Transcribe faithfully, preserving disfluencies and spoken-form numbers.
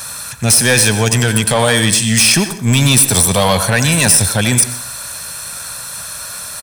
На связи Владимир Николаевич Ющук, министр здравоохранения Сахалинска.